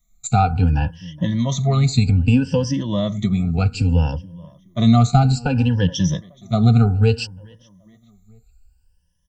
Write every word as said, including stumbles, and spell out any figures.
Stop doing that. And most importantly, so you can be with those that you love, doing what you love. But I know it's not just about getting rich, is it? It's about living a rich